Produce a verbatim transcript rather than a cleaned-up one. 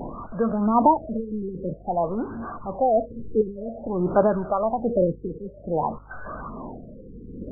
Donada per Saladí, aquest és el meva estudi per evitar la recuperació post-trial.